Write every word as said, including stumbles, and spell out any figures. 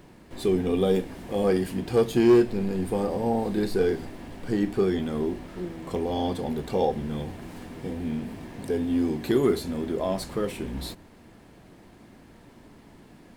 So, you know, like, uh, if you touch it and then you find, oh, there's a paper, you know, mm. collage on the top, you know, and then you're curious, you know, to ask questions.